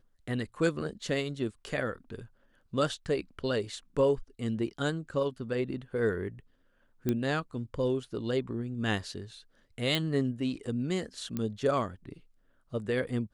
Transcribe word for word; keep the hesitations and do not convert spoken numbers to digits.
An equivalent change of character must take place both in the uncultivated herd, who now compose the laboring masses, and in the immense majority of their